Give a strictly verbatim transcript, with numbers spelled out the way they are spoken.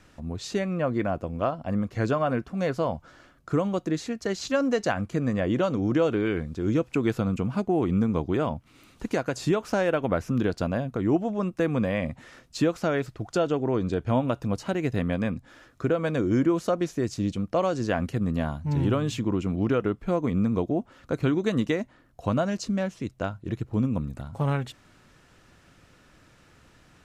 뭐 시행령이라던가 아니면 개정안을 통해서 그런 것들이 실제 실현되지 않겠느냐 이런 우려를 이제 의협 쪽에서는 좀 하고 있는 거고요. 특히 아까 지역사회라고 말씀드렸잖아요. 그러니까 이 부분 때문에 지역사회에서 독자적으로 이제 병원 같은 거 차리게 되면은 그러면은 의료 서비스의 질이 좀 떨어지지 않겠느냐. 이제 음. 이런 식으로 좀 우려를 표하고 있는 거고. 그러니까 결국엔 이게 권한을 침해할 수 있다. 이렇게 보는 겁니다. 권한을